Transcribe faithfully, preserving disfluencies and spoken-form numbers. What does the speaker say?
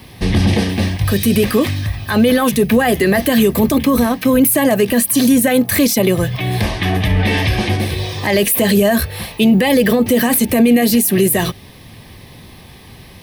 Côté déco, un mélange de bois et de matériaux contemporains pour une salle avec un style design très chaleureux. À l'extérieur, une belle et grande terrasse est aménagée sous les arbres.